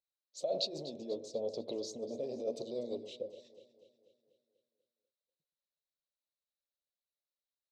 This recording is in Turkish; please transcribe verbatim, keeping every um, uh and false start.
Sanchez miydi yoksa motocross'un adı neydi hatırlayamıyorum şu an.